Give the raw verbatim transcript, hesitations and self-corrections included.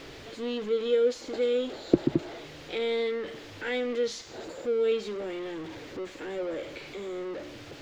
three videos today, and I'm just crazy right now with I R E C, and